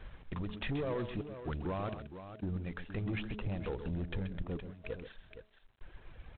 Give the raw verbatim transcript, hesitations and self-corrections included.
It was two hours when Rod Boone extinguished the candles and returned to the blankets.